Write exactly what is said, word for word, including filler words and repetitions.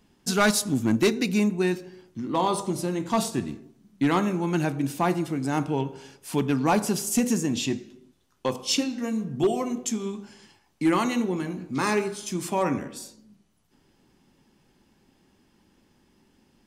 rights movement, they begin with laws concerning custody. Iranian women have been fighting, for example, for the rights of citizenship of children born to Iranian women married to foreigners.